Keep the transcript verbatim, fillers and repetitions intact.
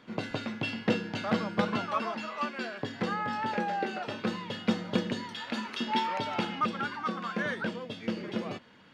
Pardon, pardon, pardon.